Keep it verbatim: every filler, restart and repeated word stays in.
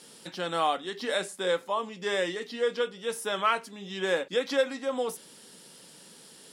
کنار، یکی استعفا میده، یکی یه جا دیگه سمت میگیره، یکی لیگ مس